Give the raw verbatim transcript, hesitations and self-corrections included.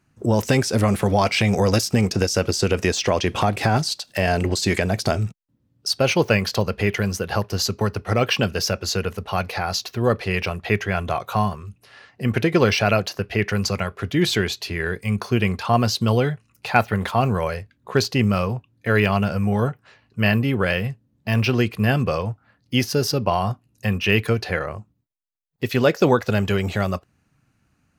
Well, thanks everyone for watching or listening to this episode of the Astrology Podcast, and we'll see you again next time. Special thanks to all the patrons that helped us support the production of this episode of the podcast through our page on patreon dot com. In particular, shout out to the patrons on our producers tier, including Thomas Miller, Catherine Conroy, Christy Moe, Ariana Amour, Mandy Ray, Angelique Nambo, Issa Sabah, and Jake Otero. If you like the work that I'm doing here on the